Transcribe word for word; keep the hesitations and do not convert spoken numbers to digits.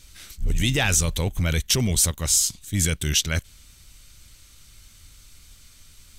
hogy vigyázzatok, mert egy csomó szakasz fizetős lett.